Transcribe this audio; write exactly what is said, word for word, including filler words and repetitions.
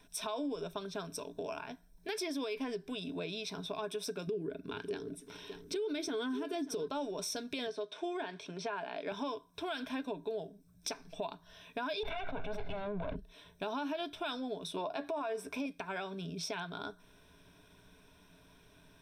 朝我的方向走过来。那其实我一开始不以为意，想说哦，就是个路人嘛，这样子。结果没想到他在走到我身边的时候，突然停下来，然后突然开口跟我讲话，然后一开口就是英文，然后他就突然问我说：“哎、欸，不好意思，可以打扰你一下吗？”